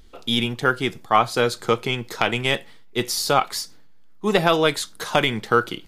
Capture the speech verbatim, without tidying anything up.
eating turkey, the process, cooking, cutting it, it sucks. Who the hell likes cutting turkey?